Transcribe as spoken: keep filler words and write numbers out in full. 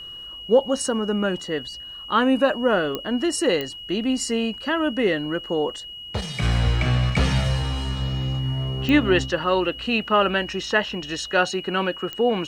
What were some of the motives? I'm Yvette Rowe, and this is B B C Caribbean Report. Cuba is to hold a key parliamentary session to discuss economic reforms